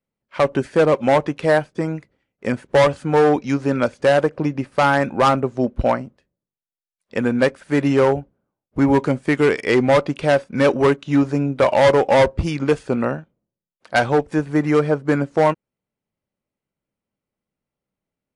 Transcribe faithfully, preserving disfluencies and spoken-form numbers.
how to set up multicasting in sparse mode using a statically defined rendezvous point. In the next video, we will configure a multicast network using the AutoRP listener. I hope this video has been informative.